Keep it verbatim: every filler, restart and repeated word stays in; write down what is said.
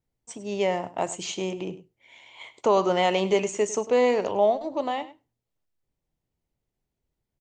conseguia assistir ele todo, né? Além dele ser super longo, né?